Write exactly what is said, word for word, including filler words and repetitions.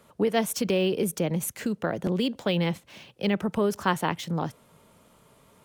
With us today is Dennis Cooper, the lead plaintiff in a proposed class action lawsuit.